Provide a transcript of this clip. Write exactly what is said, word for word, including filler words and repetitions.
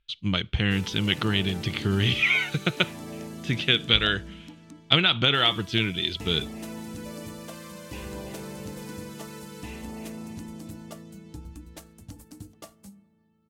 my parents immigrated to Korea to get better, I mean, not better opportunities, but